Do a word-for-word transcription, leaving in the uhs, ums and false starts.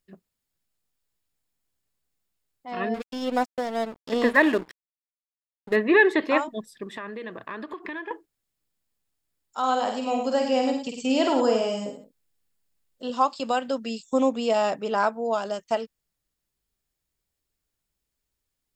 آآ عندِك زي مثلًا إيه؟ التزلج. بس دي بقى مش هتلاقيها آه. في مصر، مش عندنا بقى، عندكم في كندا؟ آه، لأ دي موجودة جامد كتير، و الهوكي برضه بيكونوا بي بيلعبوا على تلج.